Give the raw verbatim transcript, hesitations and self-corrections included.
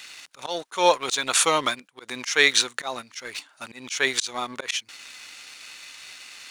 The whole court was in a ferment with intrigues of gallantry and intrigues of ambition.